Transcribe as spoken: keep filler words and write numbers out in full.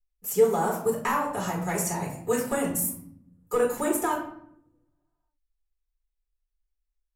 Feel love without the high price tag with Quince. Go to quince dot com.